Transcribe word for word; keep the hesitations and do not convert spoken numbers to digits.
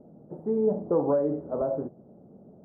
See the rates of estrogen